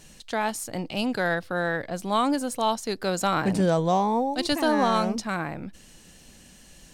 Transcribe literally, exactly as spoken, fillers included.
stress and anger for as long as this lawsuit goes on. Which is a long Which time. is a long time.